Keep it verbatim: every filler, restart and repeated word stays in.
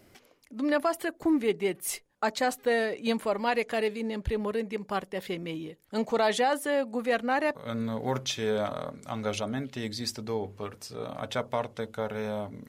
Dumneavoastră cum vedeți această informare care vine în primul rând din partea femeii? Încurajează guvernarea? În orice angajamente există două părți. Acea parte care